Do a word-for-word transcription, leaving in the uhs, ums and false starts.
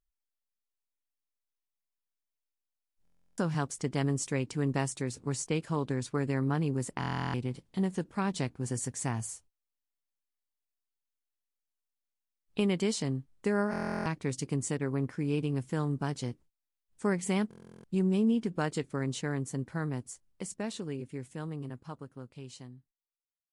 Also helps to demonstrate to investors or stakeholders where their money was allocated and if the project was a success. In addition, there are factors to consider when creating a film budget. For example, you may need to budget for insurance and permits, especially if you're filming in a public location.